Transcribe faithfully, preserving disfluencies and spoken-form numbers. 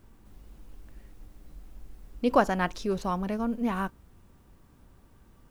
นี่กว่าจะนัดคิวซ้อมมาได้ก็ยาก